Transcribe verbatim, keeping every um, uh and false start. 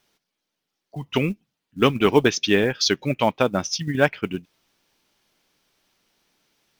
Couthon, l'homme de Robespierre, se contenta d'un simulacre de